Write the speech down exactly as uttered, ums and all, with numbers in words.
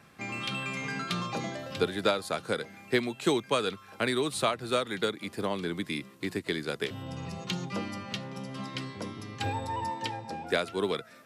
दर्जेदार साखर हे मुख्य उत्पादन आणि रोज साठ हजार लिटर इथेनॉल निर्मिती इथे केली जाते. त्याचबरोबर